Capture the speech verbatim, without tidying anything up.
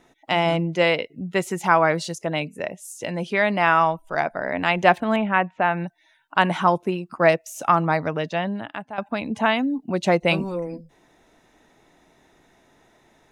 And uh, this is how I was just going to exist in the here and now forever. And I definitely had some unhealthy grips on my religion at that point in time, which I think Ooh.